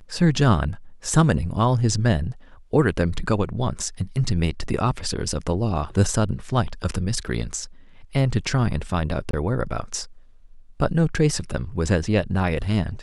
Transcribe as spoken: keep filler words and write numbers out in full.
Sir John, summoning all his men, ordered them to go at once and intimate to the officers of the law the sudden flight of the miscreants, and to try and find out their whereabouts. But no trace of them was as yet nigh at hand.